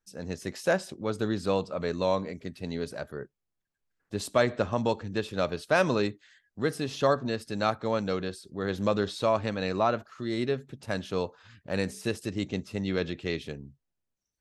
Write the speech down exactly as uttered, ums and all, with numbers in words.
and his success was the result of a long and continuous effort. Despite the humble condition of his family, Ritz's sharpness did not go unnoticed, where his mother saw him in a lot of creative potential and insisted he continue education.